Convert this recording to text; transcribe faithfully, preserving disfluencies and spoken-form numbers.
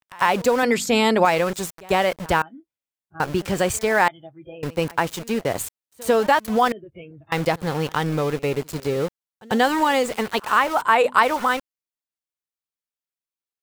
I don't understand why I don't just get it done uh, because I stare at it every day and think I should do this. So that's one of the things I'm definitely unmotivated to do. Another one is, and like I, I, I don't mind